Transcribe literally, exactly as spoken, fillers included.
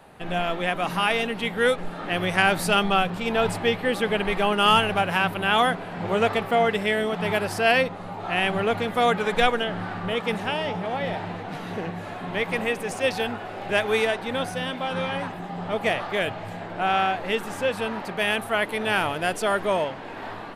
And uh, we have a high energy group, and we have some uh, keynote speakers who are going to be going on in about half an hour. We're looking forward to hearing what they got to say, and we're looking forward to the governor making, hey, how are you? making his decision that we, uh, do you know Sam, by the way? Okay, good. Uh, his decision to ban fracking now, and that's our goal.